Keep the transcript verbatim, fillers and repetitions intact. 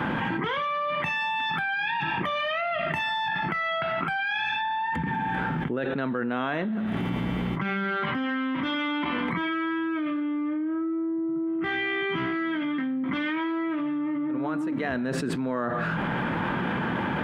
Lick number nine. And once again, this is more